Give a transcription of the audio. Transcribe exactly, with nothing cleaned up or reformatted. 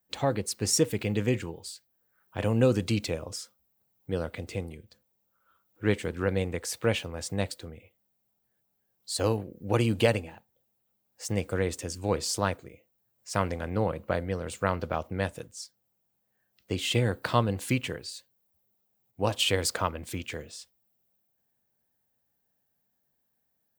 target specific individuals. I don't know the details, Miller continued. Richard remained expressionless next to me. So, what are you getting at? Snake raised his voice slightly, sounding annoyed by Miller's roundabout methods. They share common features. What shares common features?